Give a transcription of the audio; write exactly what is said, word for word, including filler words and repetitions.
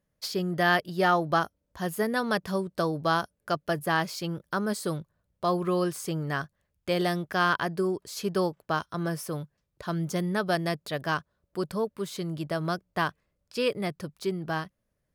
ꯁꯤꯡꯗ ꯌꯥꯎꯕ ꯐꯖꯅ ꯃꯊꯧ ꯇꯧꯕ ꯀꯄꯖꯁꯤꯡ ꯑꯃꯁꯨꯡ ꯄꯧꯔꯣꯜꯁꯤꯡꯅ ꯇꯦꯂꯪꯀꯥ ꯑꯗꯨ ꯁꯤꯗꯣꯛꯄ ꯑꯃꯁꯨꯡ ꯊꯝꯖꯟꯅꯕ ꯅꯠꯇ꯭ꯔꯒ ꯄꯨꯊꯣꯛ ꯄꯨꯁꯤꯟꯒꯤꯗꯃꯛꯇ ꯆꯦꯠꯅ ꯊꯨꯞꯆꯤꯟꯕ